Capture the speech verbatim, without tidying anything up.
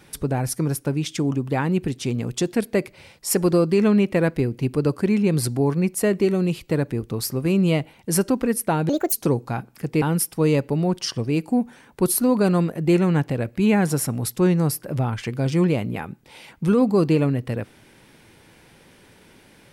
V Gospodarskem razstavišču v Ljubljani pričenja v četrtek se bodo delovni terapevti pod okriljem Zbornice delovnih terapevtov Slovenije zato predstavili kot stroka, katero je pomoč človeku pod sloganom Delovna terapija za samostojnost vašega življenja. Vlogo delovne terapije